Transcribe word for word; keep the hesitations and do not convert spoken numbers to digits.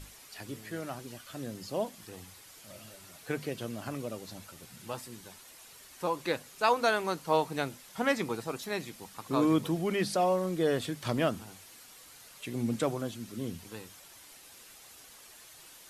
자기 음. 표현을 하기 시작하면서 네. 어, 그렇게 저는 하는 거라고 생각하거든요. 맞습니다. 더 이렇게 싸운다는 건 더 그냥 편해진 거죠. 서로 친해지고 가까워지고. 그 두 분이 싸우는 게 싫다면 네. 지금 문자 보내신 분이 네.